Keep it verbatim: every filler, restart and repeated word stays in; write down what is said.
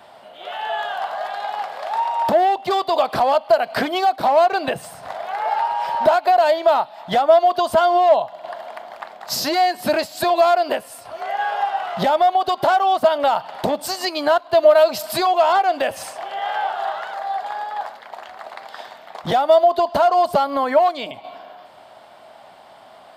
東京都が変わったら国が変わるんです。だから今山本さんを支援する必要があるんです。山本太郎さんが都知事になってもらう必要があるんです。山本太郎さんのように